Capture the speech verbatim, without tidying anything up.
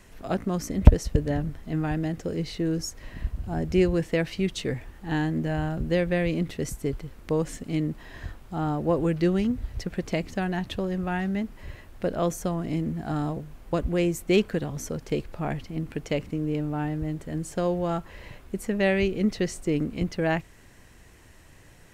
Utmost interest for them. Environmental issues uh, deal with their future, and uh, they're very interested both in uh, what we're doing to protect our natural environment, but also in uh, what ways they could also take part in protecting the environment. And so uh, it's a very interesting interaction.